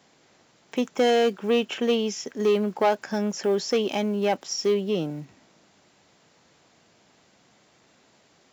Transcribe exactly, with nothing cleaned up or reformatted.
Peter Gilchrist, Lim Guat Kheng Rosie and Yap Su Yin.